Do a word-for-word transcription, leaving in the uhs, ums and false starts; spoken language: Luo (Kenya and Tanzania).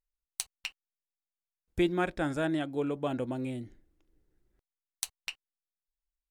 Piny mar Tanzania golo bando mang'eny